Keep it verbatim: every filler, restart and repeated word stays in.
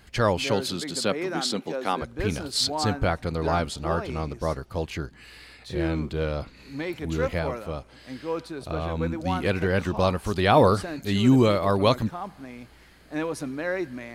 Charles Schulz's deceptively simple comic Peanuts, its impact on their lives and art and on the broader culture. And uh, we have uh, um, the editor, Andrew Blauner, for the hour. You uh, are welcome. And it was a married man.